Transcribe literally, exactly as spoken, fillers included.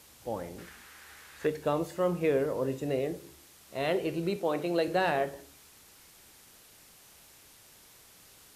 point. So it comes from here, originate, and it will be pointing like that.